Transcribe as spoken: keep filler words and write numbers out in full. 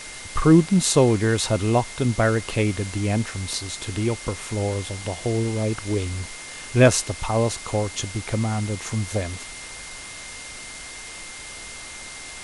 Prudent soldiers had locked and barricaded the entrances to the upper floors of the whole right wing, lest the palace court should be commanded from thence.